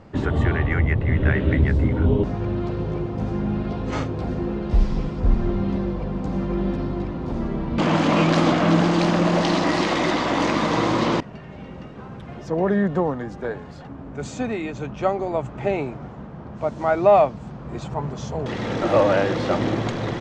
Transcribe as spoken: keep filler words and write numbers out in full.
Cessazione di ogni attività impegnativa. So what are you doing these days? The city is a jungle of pain, but my love is from the soul. Oh, that is something.